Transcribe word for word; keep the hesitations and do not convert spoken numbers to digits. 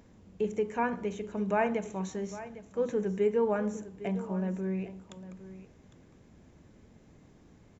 If they can't, they should combine their forces, go to the bigger ones and collaborate.